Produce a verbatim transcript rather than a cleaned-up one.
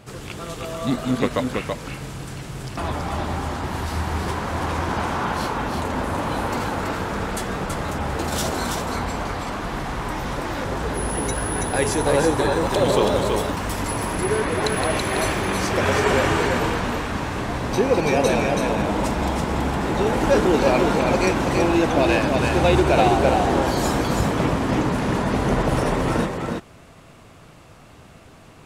向こうか向こうか。哀愁漂うてる。そうそう。中国でもやだよやだよ。中国でそうであるんですよ。あれだけやっぱね人がいるから。